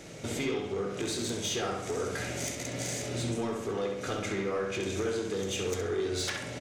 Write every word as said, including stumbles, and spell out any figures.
field work. This isn't shop work. This is more for like country arches, residential areas.